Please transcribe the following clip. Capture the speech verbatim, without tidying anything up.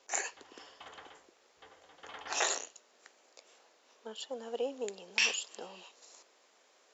машина времени наш дом.